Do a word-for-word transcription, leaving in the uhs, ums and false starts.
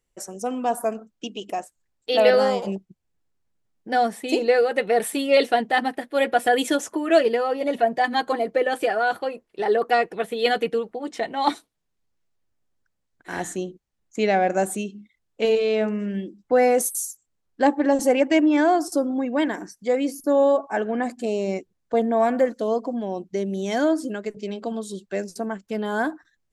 son, son bastante típicas, Y la verdad. luego, en- no, sí, ¿Sí? luego te persigue el fantasma, estás por el pasadizo oscuro y luego viene el fantasma con el pelo hacia abajo y la loca persiguiéndote y tú, pucha, no. Ah, sí, sí, la verdad, sí. Em, pues las, las series de miedo son muy buenas. Yo he visto algunas que pues no van del todo como de miedo, sino que tienen como suspenso más que nada.